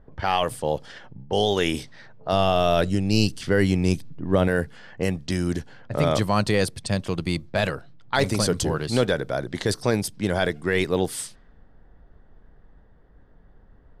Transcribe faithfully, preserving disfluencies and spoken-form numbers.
powerful, bully, uh, unique, very unique runner and dude. I think uh, Javonte has potential to be better. I think Clinton so too. Portis. No doubt about it, because Clinton's, you know, had a great little. F